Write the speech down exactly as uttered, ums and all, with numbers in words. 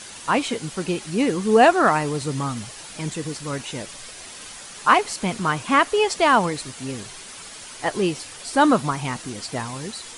I shouldn't forget you, whoever I was among, answered his lordship. I've spent my happiest hours with you. At least, some of my happiest hours.